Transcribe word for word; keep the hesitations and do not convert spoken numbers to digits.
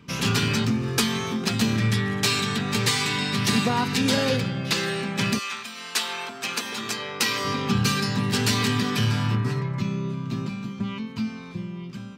Keep off the edge.